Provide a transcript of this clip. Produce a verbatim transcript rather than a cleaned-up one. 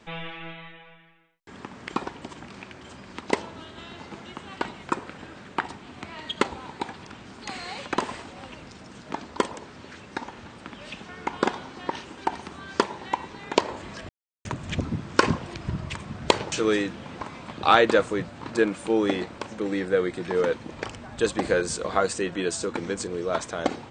Actually, I definitely didn't fully believe that we could do it, just because Ohio State beat us so convincingly last time.